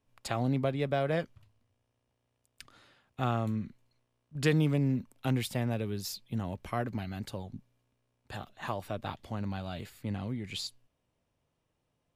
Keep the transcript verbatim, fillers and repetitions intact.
tell anybody about it. Um, didn't even understand that it was, you know, a part of my mental health at that point in my life. You know, you're just